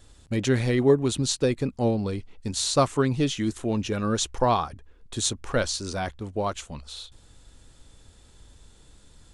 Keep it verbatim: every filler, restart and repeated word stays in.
Major Hayward was mistaken only in suffering his youthful and generous pride to suppress his active watchfulness.